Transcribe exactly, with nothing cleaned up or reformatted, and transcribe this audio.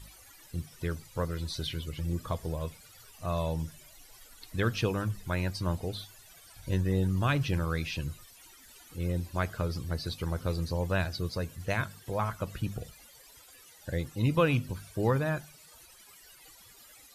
their brothers and sisters, which I knew a couple of, um, their children, my aunts and uncles, and then my generation, and my cousin, my sister, my cousins, all that. So it's like that block of people, right? Anybody before that,